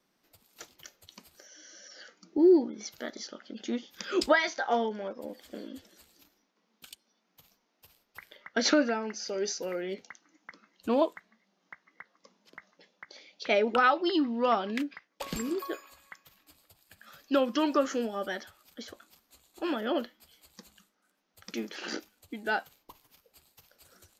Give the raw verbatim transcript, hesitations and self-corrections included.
Ooh, this bed is looking juicy. Where's the? Oh my god! Mm. I go down so slowly. You know what? Okay, while we run, we need to... no, don't go from our bed. I swear. Oh my god, dude, dude, that.